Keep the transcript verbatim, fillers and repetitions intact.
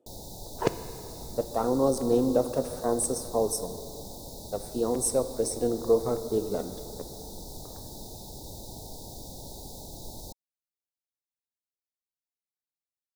The town was named after Frances Folsom, the fiancée of President Grover Cleveland.